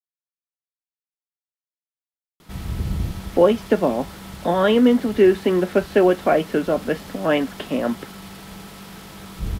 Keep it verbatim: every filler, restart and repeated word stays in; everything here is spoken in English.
First of all, I am introducing the facilitators of this science camp.